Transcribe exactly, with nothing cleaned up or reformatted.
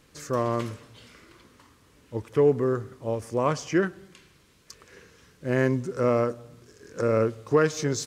from October of last year. And uh, uh, questions